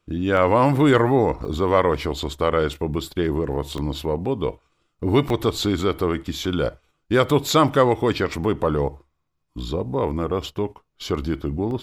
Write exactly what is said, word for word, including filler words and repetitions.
«Я вам вырву!» — заворочился, стараясь побыстрее вырваться на свободу, выпутаться из этого киселя. «Я тут сам кого хочешь выпалю!» Забавный росток, сердитый голос